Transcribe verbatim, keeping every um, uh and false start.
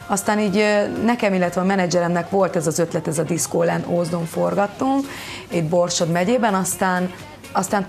Aztán így nekem, illetve a menedzseremnek volt ez az ötlet, ez a Discoland Ózdon forgattunk, itt Borsod megyében, aztán, aztán